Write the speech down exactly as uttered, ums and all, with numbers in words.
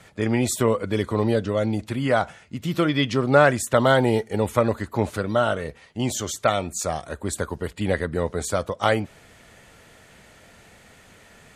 del Ministro dell'Economia Giovanni Tria. I titoli dei giornali stamani non fanno che confermare in sostanza questa copertina che abbiamo pensato a